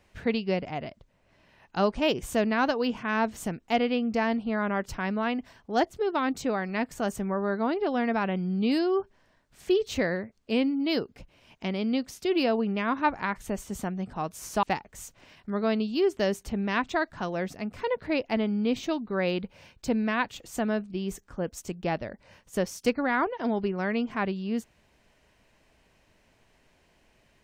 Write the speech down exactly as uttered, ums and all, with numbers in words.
Pretty good edit. Okay, so now that we have some editing done here on our timeline, let's move on to our next lesson where we're going to learn about a new feature in Nuke. And in Nuke Studio, we now have access to something called soft effects. And we're going to use those to match our colors and kind of create an initial grade to match some of these clips together. So stick around and we'll be learning how to use